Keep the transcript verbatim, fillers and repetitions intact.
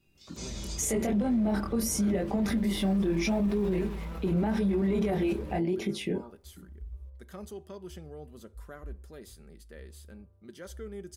Cet album marque aussi la contribution de Jean Doré et Mario Légaré à l'écriture. The console publishing world was a crowded place in these days, and Majesco needed